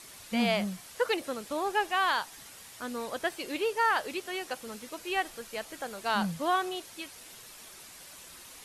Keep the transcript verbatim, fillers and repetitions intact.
で、うんうん、特にその動画があの私売りが売りというかその自己 ピーアール としてやってたのが、うん、ゴアミって言って